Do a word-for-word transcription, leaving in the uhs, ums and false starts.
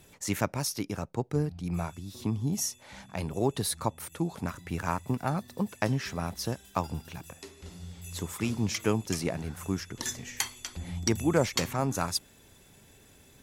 Sie verpasste ihrer Puppe, die Mariechen hieß, ein rotes Kopftuch nach Piratenart und eine schwarze Augenklappe. Zufrieden stürmte sie an den Frühstückstisch. Ihr Bruder Stefan saß